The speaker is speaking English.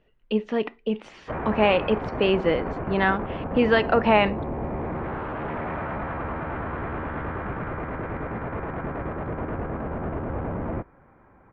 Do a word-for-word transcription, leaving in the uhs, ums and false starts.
It's like, it's, okay, it's phases, you know? He's like, okay,